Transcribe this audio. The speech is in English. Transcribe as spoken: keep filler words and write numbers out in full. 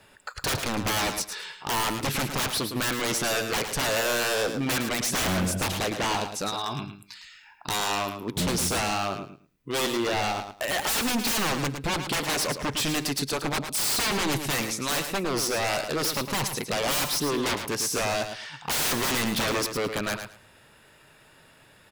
talking about um, different types of memories, uh, like uh, memories and stuff like that, um, uh, which was uh, really, uh, I mean, in general, the book gave us opportunity to talk about so many things, and I think it was uh, it was fantastic. Like, I absolutely loved this. Uh, I really enjoyed this book, and I